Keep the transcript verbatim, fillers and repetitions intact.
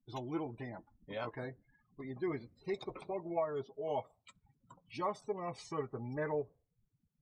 is a little damp. Yeah. Okay. What you do is you take the plug wires off just enough so that the metal